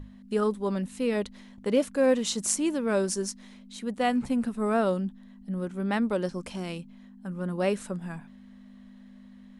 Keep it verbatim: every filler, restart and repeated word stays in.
The old woman feared that if Gerda should see the roses, she would then think of her own, and would remember little Kay, and run away from her.